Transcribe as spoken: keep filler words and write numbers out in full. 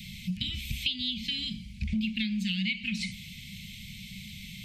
Ho finito di pranzare, prossimo.